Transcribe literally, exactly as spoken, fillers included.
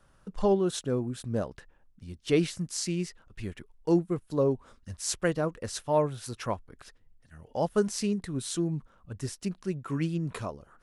The polar snows melt, the adjacent seas appear to overflow and spread out as far as the tropics, and are often seen to assume a distinctly green color.